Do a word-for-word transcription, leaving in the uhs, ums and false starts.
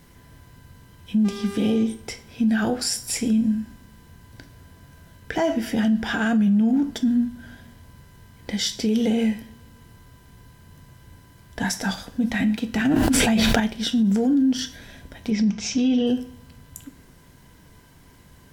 in die Welt hinausziehen. Bleibe für ein paar Minuten in der Stille. Du darfst auch mit deinen Gedanken vielleicht bei diesem Wunsch, bei diesem Ziel